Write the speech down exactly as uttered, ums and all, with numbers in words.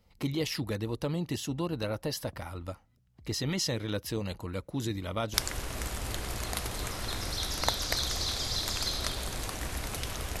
che gli asciuga devotamente il sudore dalla testa calva, che se messa in relazione con le accuse di lavaggio